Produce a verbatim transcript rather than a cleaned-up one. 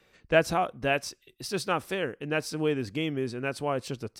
That's how, that's, it's just not fair. And that's the way this game is. And that's why it's just a,